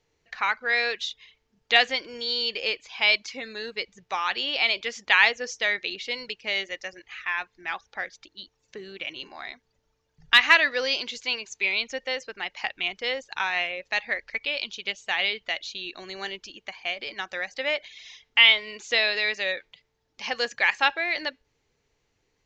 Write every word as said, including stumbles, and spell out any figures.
cockroach doesn't need its head to move its body, and it just dies of starvation because it doesn't have mouth parts to eat food anymore. I had a really interesting experience with this with my pet mantis. I fed her a cricket and she decided that she only wanted to eat the head and not the rest of it. And so there was a headless grasshopper in the